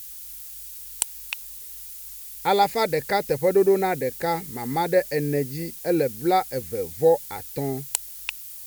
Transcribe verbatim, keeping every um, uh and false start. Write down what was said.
Alafa deka teƒe ɖoɖo na ɖeka mama ɖe ene dzi ele bla eve vɔ atɔ̃.